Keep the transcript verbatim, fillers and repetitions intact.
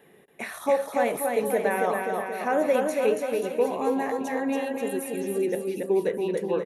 help clients think about how do they take people on that journey, because it's usually the people that need to work